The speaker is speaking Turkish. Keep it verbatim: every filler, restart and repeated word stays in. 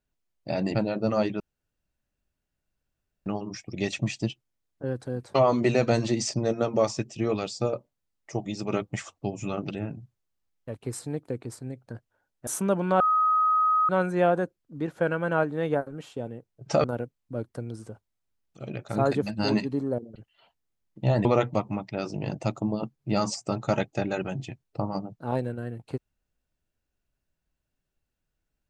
Yani Fener'den ayrı ne olmuştur, geçmiştir. Evet, evet. Şu an bile bence isimlerinden bahsettiriyorlarsa çok iz bırakmış futbolculardır yani. Ya kesinlikle, kesinlikle. Aslında bunlardan ziyade bir fenomen haline gelmiş yani Tabii bunlara baktığımızda. öyle kanka. Sadece Yani hani futbolcu değiller yani. yani olarak bakmak lazım yani. Takımı yansıtan karakterler bence. Tamamen. Aynen, aynen.